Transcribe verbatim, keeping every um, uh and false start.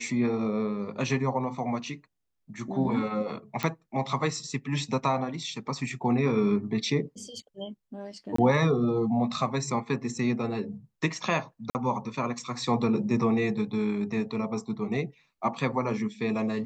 je suis euh, ingénieur en informatique. Du coup, Mhm. euh, en fait, mon travail, c'est c'est plus data analyst. Je sais pas si tu connais euh, le métier. Si, je connais. Ouais, ouais, je connais. Ouais, euh, mon travail, c'est en fait d'essayer d'ana- d'extraire, d'abord, de faire l'extraction de, la- des données de, de, de, de la base de données. Après, voilà, je fais l'analyse